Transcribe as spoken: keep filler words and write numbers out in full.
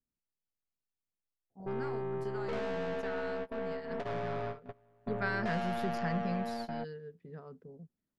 哦，那我不知道，因为我们家过年好像一般还是去餐厅吃比较多。